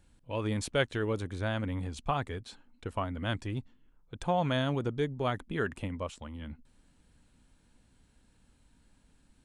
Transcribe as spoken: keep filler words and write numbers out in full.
While the inspector was examining his pockets to find them empty, a tall man with a big black beard came bustling in.